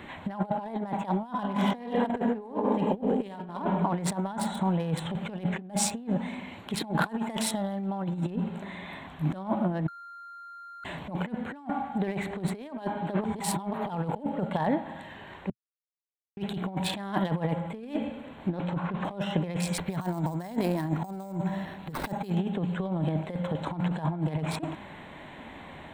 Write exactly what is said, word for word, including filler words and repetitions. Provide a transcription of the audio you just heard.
Là, on va parler de matière noire à l'échelle un peu plus haute des groupes et amas. Alors, les amas, ce sont les structures les plus massives qui sont gravitationnellement liées dans... Euh, donc, le plan de l'exposé, on va d'abord descendre par le groupe local, celui qui contient la Voie lactée, notre plus proche galaxie spirale Andromède et un grand nombre de satellites autour, donc il y a peut-être trente ou quarante galaxies.